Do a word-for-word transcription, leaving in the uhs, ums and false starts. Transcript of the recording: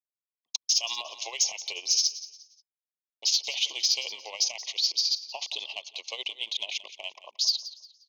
Some voice actors, especially certain voice actresses, often have devoted international fan clubs.